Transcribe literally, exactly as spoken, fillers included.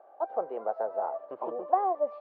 von dem, was er sagt. Ein wahres